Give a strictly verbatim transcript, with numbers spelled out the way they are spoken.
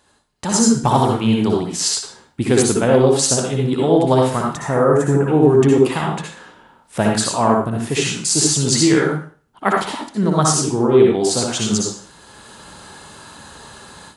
doesn't bother me in the least, because the bailiffs set in the old life-rent terror to an overdue account, thanks to our beneficent systems here, are kept in the less agreeable sections of